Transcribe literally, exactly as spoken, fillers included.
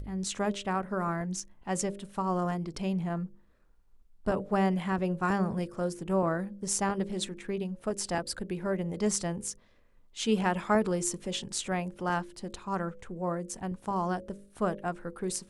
and stretched out her arms as if to follow and detain him. But when, having violently closed the door, the sound of his retreating footsteps could be heard in the distance, she had hardly sufficient strength left to totter towards and fall at the foot of her crucifix.